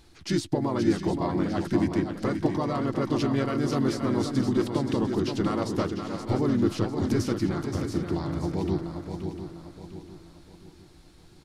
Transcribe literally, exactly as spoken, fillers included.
či spomalenie globálnej aktivity. Predpokladáme, pretože miera nezamestnanosti bude v tomto roku ešte narastať. Hovoríme však o desatinách percentuálneho bodu.